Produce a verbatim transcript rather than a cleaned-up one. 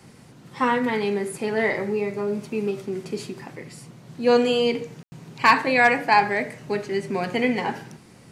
Hi, my name is Taylor and we are going to be making tissue covers. You'll need half a yard of fabric, which is more than enough,